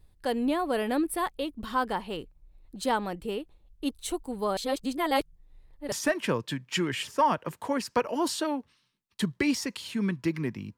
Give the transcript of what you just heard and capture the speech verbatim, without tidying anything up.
कन्या वर्णमचा एक भाग आहे, ज्यामध्ये इच्छुक व essential to Jewish thought, of course, but also to basic human dignity.